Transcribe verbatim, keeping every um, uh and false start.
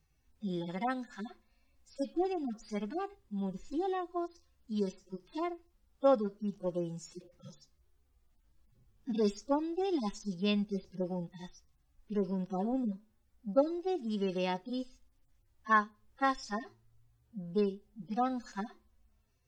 En la granja se pueden observar murciélagos y escuchar todo tipo de insectos. Responde las siguientes preguntas. Pregunta uno. ¿Dónde vive Beatriz? A. Casa. B. Granja.